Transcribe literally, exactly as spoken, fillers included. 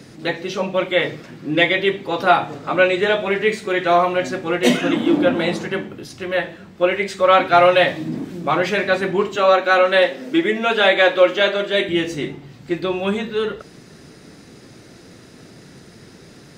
ব্যক্তি সম্পর্কে নেগেটিভ কথা আমরা নিজেরা পলিটিক্স করি, টাওয়ার হ্যামলেটসে পলিটিক্স করি, ইউকের মেইন স্ট্রিমে পলিটিক্স করার কারণে, মানুষের কাছে ভোট চাওয়ার কারণে বিভিন্ন জায়গায় দরজায় দরজায় গিয়েছি, কিন্তু মহিদুর